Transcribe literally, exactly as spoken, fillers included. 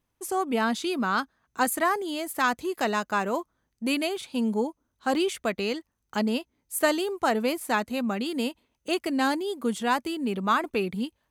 ઓગણીસસો બ્યાશીમાં અસરાનીએ સાથી કલાકારો દિનેશ હિંગૂ, હરીશ પટેલ અને સલીમ પરવેઝ સાથે મળીને એક નાની ગુજરાતી નિર્માણ પેઢી